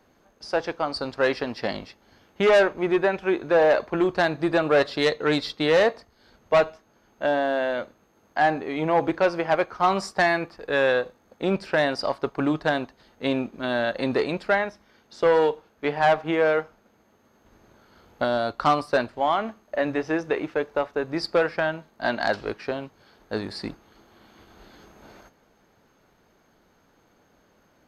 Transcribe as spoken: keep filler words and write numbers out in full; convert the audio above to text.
such a concentration change. Here we didn't, re the pollutant didn't reach yet, reach yet but uh, and you know, because we have a constant uh, entrance of the pollutant in uh, in the entrance, so we have here uh, constant one, and this is the effect of the dispersion and advection, as you see.